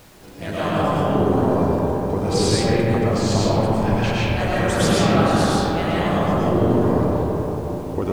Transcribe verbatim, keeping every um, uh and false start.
And now, for the sake of the solemn passion, have mercy on us, and on the world. For the